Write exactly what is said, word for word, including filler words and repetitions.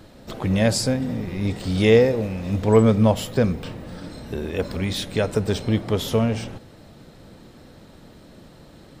conhecem e que é um problema do nosso tempo. É por isso que há tantas preocupações